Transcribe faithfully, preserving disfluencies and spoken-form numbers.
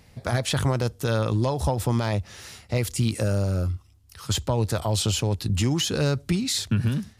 Hij heeft zeg maar dat uh, logo van mij heeft hij uh, gespoten als een soort juice uh, piece. Mm-hmm.